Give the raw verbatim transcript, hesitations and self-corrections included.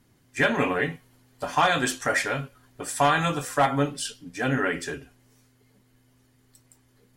Generally, the higher this pressure, the finer the fragments generated.